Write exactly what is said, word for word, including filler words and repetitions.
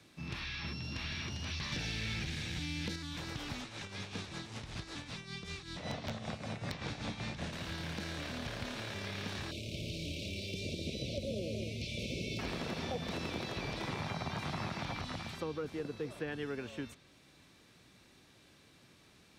So over at the end of Big Sandy, we're gonna shoot